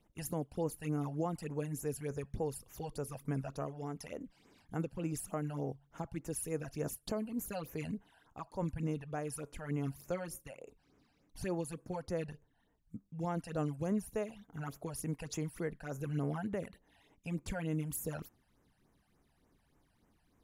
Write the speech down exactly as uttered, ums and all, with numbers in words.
is now posting uh, Wanted Wednesdays, where they post photos of men that are wanted. And the police are now happy to say that he has turned himself in, accompanied by his attorney on Thursday. So he was reported wanted on Wednesday, and of course him catching afraid because them no one dead. Him turning himself